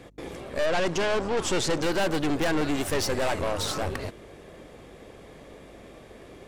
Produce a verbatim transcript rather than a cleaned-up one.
La Regione Abruzzo si è dotata di un piano di difesa della costa.